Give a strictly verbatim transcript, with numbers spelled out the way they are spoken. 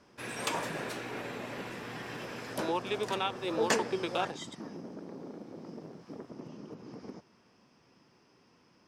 मोरली भी बना दे, मोर टोपी बेकार है।